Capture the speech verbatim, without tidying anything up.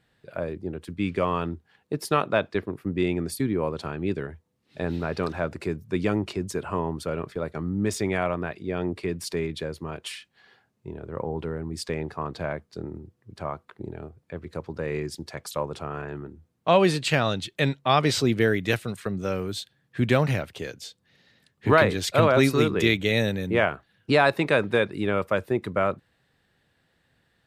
I, you know, to be gone, it's not that different from being in the studio all the time either. And I don't have the kids, the young kids at home, so I don't feel like I'm missing out on that young kid stage as much. You know, they're older and we stay in contact and we talk, you know, every couple of days and text all the time. And always a challenge, and obviously very different from those who don't have kids, who right. can just completely oh, dig in. And yeah, yeah, I think I, that, you know, if I think about